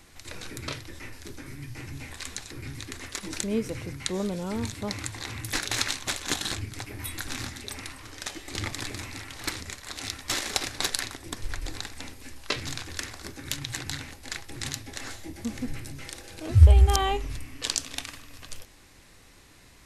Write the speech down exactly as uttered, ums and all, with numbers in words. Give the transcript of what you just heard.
This music is blooming awful. Can you see now?